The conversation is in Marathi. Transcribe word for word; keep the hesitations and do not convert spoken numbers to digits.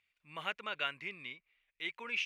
महात्मा गांधींनी एकोणीसशे